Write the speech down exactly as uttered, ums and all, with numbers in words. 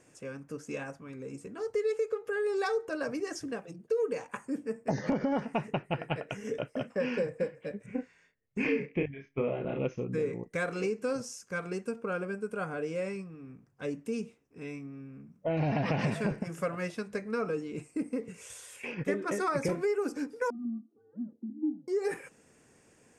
se va entusiasmo y le dice, no, tienes que comprar el auto, la vida es una aventura. Tienes toda la razón del Sí, mundo. Carlitos, Carlitos probablemente trabajaría en I T, en Information, Information Technology. ¿Qué El- pasó? el- ¿Es un Car- virus? ¡No!